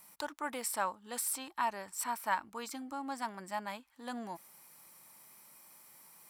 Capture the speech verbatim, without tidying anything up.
उत्तर प्रदेशआव लस्सि आरो छाछआ बयजोंबो मोजां मोनजानाय लोंमु।